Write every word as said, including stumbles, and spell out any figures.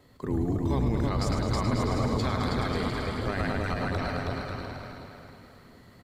กรูข้อมูลข่าวสารความมั่นคงของชาติ